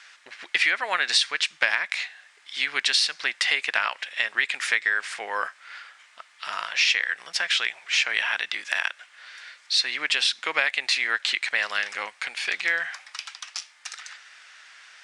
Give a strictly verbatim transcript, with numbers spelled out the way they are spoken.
if you ever wanted to switch back, you would just simply take it out and reconfigure for uh, shared. Let's actually show you how to do that. So you would just go back into your Qt command line and go configure